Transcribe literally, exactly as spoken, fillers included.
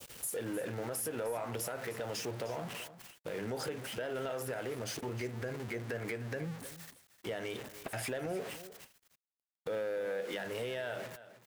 الممثل اللي هو عمرو سعد كده كده مشهور طبعا. المخرج ده اللي انا قصدي عليه مشهور جدا جدا جدا، يعني افلامه آه يعني هي